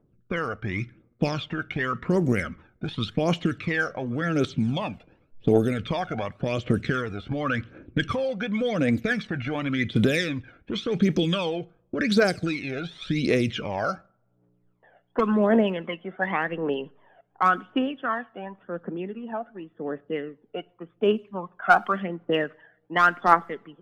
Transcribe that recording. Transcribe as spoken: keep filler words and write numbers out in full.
Therapy Foster Care Program. This is Foster Care Awareness Month, so we're going to talk about foster care this morning. Nicole, good morning. Thanks for joining me today. And just so people know, what exactly is C H R? Good morning, and thank you for having me. Um, C H R stands for Community Health Resources. It's the state's most comprehensive nonprofit